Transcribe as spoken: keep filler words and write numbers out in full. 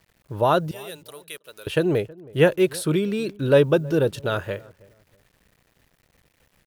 वाद्य यंत्रों के प्रदर्शन में यह एक सुरीली लयबद्ध रचना है।